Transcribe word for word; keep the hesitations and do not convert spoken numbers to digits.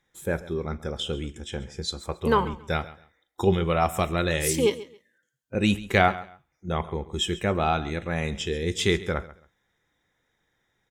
sofferto durante la sua vita, cioè nel senso ha fatto no. una vita come voleva farla lei, sì. ricca, no, con, con i suoi cavalli, il ranch, eccetera.